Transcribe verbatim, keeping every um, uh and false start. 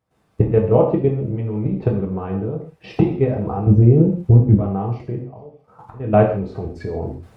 In der dortigen Mennonitengemeinde stieg er im Ansehen und übernahm später auch eine Leitungsfunktion.